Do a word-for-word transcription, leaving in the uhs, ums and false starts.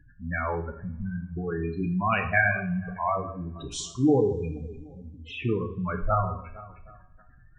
Now the confused boy is in my hands. I will destroy him and be sure of my power.